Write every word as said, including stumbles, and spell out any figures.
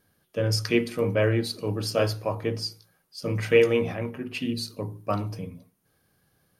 then escaped from various oversized pockets, some trailing handkerchiefs or bunting.